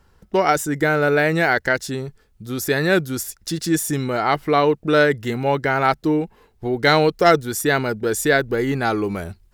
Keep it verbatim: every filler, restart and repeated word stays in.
Kpɔ asi gã aɖe lae nye Akatsi. Du sia nye du tsitsi si me aƒlawo kple gɛmɔ gã la to ʋu gãwo tɔa du sia me gbe sia gbe yina lome.